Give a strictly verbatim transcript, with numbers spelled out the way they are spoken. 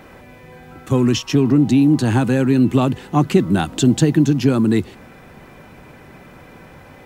Polish children deemed to have Aryan blood are kidnapped and taken to Germany.